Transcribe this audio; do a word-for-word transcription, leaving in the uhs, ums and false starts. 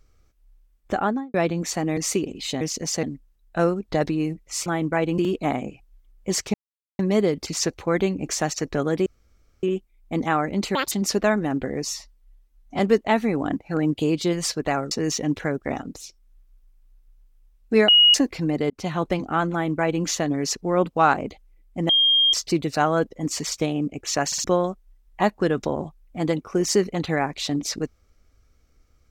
The Online Writing Center Association, O W C Online Writing C A, is committed to supporting accessibility in our interactions with our members and with everyone who engages with our courses and programs. We are also committed to helping online writing centers worldwide in their efforts to develop and sustain accessible, equitable, and inclusive interactions with